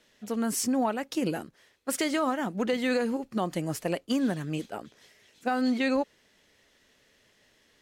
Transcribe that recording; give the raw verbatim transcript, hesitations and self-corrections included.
Som den snåla killen. Vad ska jag göra? Borde jag ljuga ihop någonting och ställa in den här middagen? Ska han ljuga ihop?